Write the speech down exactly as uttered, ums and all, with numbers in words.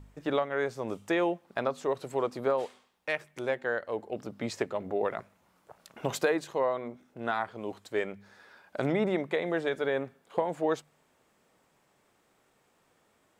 beetje langer is dan de tail. En dat zorgt ervoor dat hij wel echt lekker ook op de piste kan boarden. Nog steeds gewoon nagenoeg twin. Een medium camber zit erin. Gewoon voor.